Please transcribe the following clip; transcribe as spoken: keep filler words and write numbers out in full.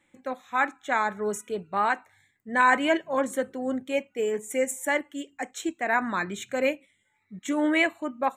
तो हर चार रोज़ के बाद नारियल और जैतून के तेल से सर की अच्छी तरह मालिश करें। जुएँ खुद ब